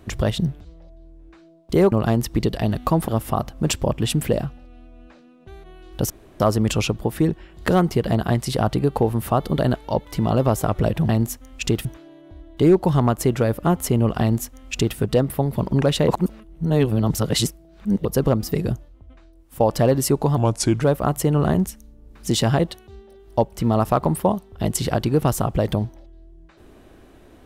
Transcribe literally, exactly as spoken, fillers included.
sprechen. Der null eins bietet eine komfortable Fahrt mit sportlichem Flair. Das asymmetrische Profil garantiert eine einzigartige Kurvenfahrt und eine optimale Wasserableitung. eins steht für der Yokohama C-Drive A C null eins steht für Dämpfung von Ungleichheiten und kurze Bremswege. Vorteile des Yokohama C-Drive A C null eins: Sicherheit, optimaler Fahrkomfort, einzigartige Wasserableitung.